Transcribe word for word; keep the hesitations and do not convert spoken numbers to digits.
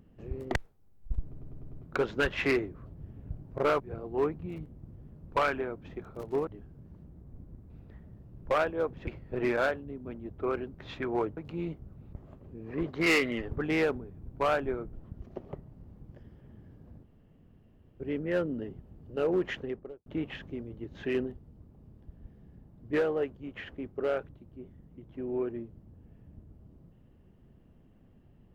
Казначеев. Про биологии, палеопсихологии, палеопсих, реальный мониторинг сегодня, введение проблемы палео, современной научной и практической медицины, биологической практики и теории,